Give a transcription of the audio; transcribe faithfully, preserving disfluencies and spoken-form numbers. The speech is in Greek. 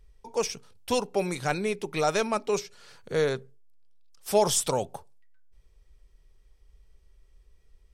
τουρπομηχανή του κλαδέματος ε, four stroke.